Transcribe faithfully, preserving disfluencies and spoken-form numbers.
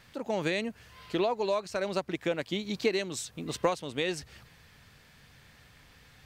Outro convênio que logo logo estaremos aplicando aqui e queremos, nos próximos meses,